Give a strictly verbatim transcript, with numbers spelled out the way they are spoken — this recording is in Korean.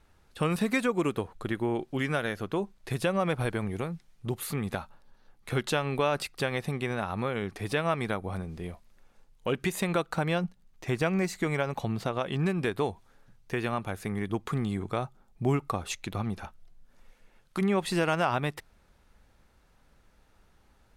전 세계적으로도 그리고 우리나라에서도 대장암의 발병률은 높습니다. 결장과 직장에 생기는 암을 대장암이라고 하는데요. 얼핏 생각하면 대장내시경이라는 검사가 있는데도 대장암 발생률이 높은 이유가 뭘까 싶기도 합니다. 끊임없이 자라는 암의 특